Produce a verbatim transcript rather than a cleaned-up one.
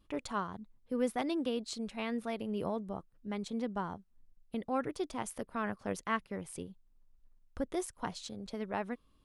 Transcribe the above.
Doctor Todd, who was then engaged in translating the old book mentioned above, in order to test the chronicler's accuracy, put this question to the Reverend